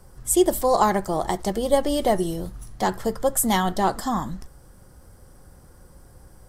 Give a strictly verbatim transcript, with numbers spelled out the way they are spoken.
See the full article at w w w dot quickbooks now dot com.